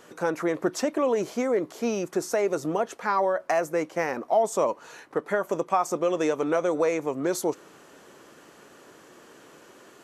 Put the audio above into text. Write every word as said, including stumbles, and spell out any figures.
the country, and particularly here in Kyiv, to save as much power as they can. Also, prepare for the possibility of another wave of missiles.